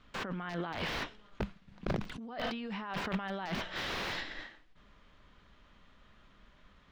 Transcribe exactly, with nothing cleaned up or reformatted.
for my life? What do you have for my life?